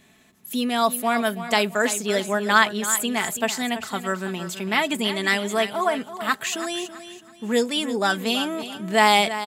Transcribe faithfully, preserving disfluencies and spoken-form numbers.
female form of diversity. Like, we're not used to seeing that, especially on a cover of a mainstream magazine. And I was like, oh, I'm actually really loving that